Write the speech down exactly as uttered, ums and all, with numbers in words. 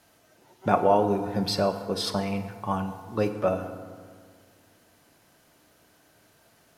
Matwalu himself was slain on Lakeba.